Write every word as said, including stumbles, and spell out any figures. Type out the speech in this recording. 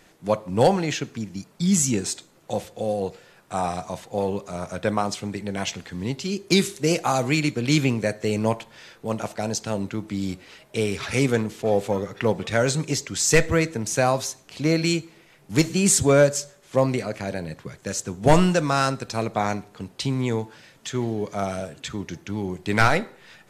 what normally should be the easiest of all uh, of all uh, demands from the international community, if they are really believing that they not want Afghanistan to be a haven for, for global terrorism, is to separate themselves clearly with these words from the Al-Qaeda network. That's the one demand the Taliban continue to, uh, to, to, to deny.